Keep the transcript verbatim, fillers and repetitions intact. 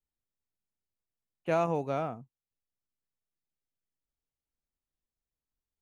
क्या होगा?